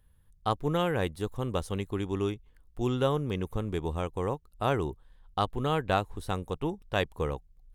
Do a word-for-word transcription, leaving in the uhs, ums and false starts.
আপোনাৰ ৰাজ্যখন বাছনি কৰিবলৈ পুল ডাউন মেন্যুখন ব্যৱহাৰ কৰক আৰু আপোনাৰ ডাক সূচাংকটো টাইপ কৰক।